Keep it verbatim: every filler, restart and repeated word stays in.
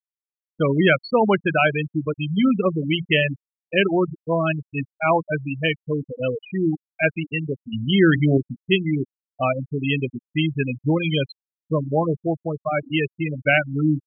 So we have so much to dive into, but the news of the weekend, Ed Orgeron is out as the head coach at L S U at the end of the year. He will continue uh, until the end of the season. And joining us from one oh four point five E S P N in Baton Rouge,